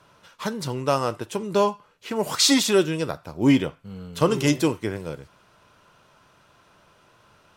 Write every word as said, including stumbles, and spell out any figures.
한 정당한테 좀 더 힘을 확실히 실어주는 게 낫다. 오히려 음. 저는 개인적으로 그렇게 생각을 해요.